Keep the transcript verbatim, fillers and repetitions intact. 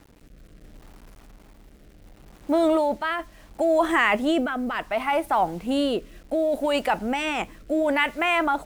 มึงรู้ปะกูหาที่บำบัดไปให้สองที่กูคุยกับแม่กูนัดแม่มา